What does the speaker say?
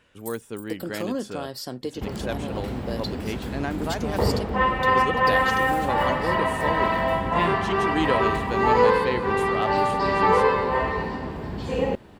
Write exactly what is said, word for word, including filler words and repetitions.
It's worth the read. The controller Granted, drives uh, some digital it's an exceptional publication, and I'm glad you have a little backstory. So I'm going to forward. Chicharito has been one of my favorites for obvious reasons.